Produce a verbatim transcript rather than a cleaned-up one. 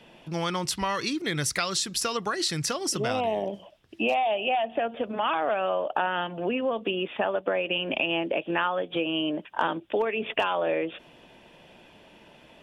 Going on tomorrow evening, a scholarship celebration. Tell us about yeah. it. Yeah, yeah. So tomorrow um, we will be celebrating and acknowledging um, forty scholars